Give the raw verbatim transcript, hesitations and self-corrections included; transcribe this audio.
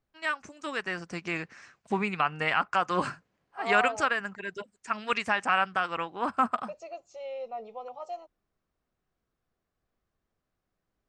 식량 풍족에 대해서 되게 고민이 많네. 아까도 아, 여름철에는 그래도 작물이 잘 자란다 그러고. 그치, 그치. 난 이번에 화재는